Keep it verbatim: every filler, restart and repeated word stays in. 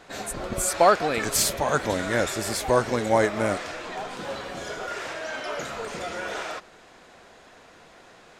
It's, it's sparkling. It's sparkling, yes. This is sparkling white mint.